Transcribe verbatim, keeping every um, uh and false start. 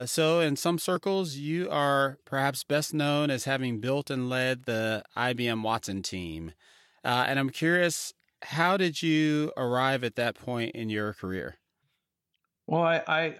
So in some circles, you are perhaps best known as having built and led the I B M Watson team. Uh, and I'm curious, how did you arrive at that point in your career? Well, I, I,